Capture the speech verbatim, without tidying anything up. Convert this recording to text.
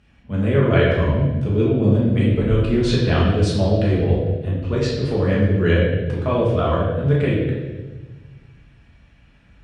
When they arrived home, the little woman made Pinocchio sit down at a small table and placed before him the bread, the cauliflower, and the cake.